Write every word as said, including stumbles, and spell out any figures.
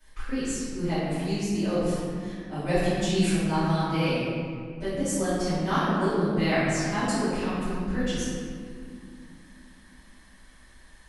priest who had refused the oath, a refugee from La Vendée, but this left him not a little embarrassed how to account for the purchase